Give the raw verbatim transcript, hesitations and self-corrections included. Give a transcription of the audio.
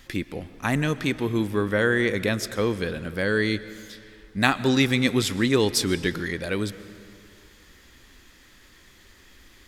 people. I know people who were very against COVID and a very not believing it was real to a degree, that it was